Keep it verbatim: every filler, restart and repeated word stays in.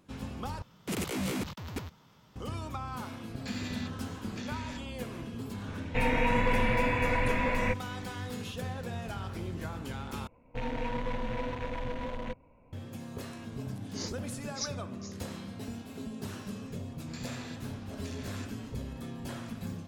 Let me see that rhythm.